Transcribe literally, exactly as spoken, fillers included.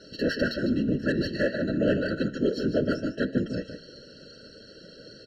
der Stadt um die Notwendigkeit einer neuen Agentur zu überwachen, stand im Recht.